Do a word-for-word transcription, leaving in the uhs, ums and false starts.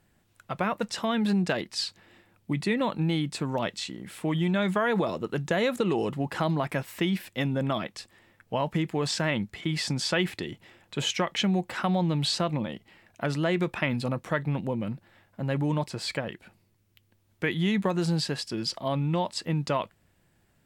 About the times and dates, we do not need to write to you, for you know very well that the day of the Lord will come like a thief in the night. While people are saying peace and safety, destruction will come on them suddenly, as labour pains on a pregnant woman, and they will not escape. But you, brothers and sisters, are not in darkness.